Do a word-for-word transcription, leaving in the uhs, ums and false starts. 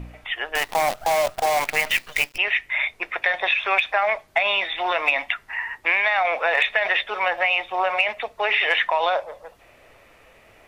com, com, com doentes positivos e, portanto, as pessoas estão em isolamento. Não, estando as turmas em isolamento, pois a escola